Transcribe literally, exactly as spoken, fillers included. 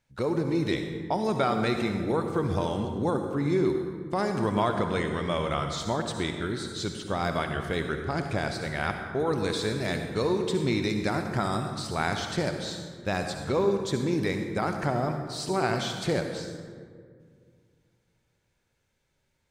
GoToMeeting, all about making work from home work for you. Find Remarkably Remote on smart speakers, subscribe on your favorite podcasting app, or listen at gotomeeting.com slash tips. That's gotomeeting.com slash tips.